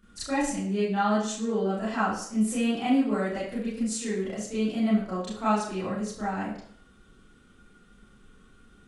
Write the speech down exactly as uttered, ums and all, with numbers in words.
expressing the acknowledged rule of the house in saying any word that could be construed as being inimical to Crosbie or his bride.